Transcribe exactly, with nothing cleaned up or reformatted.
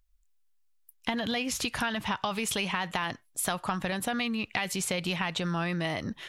And at least you kind of ha- obviously had that self-confidence. I mean, you, as you said, you had your moment,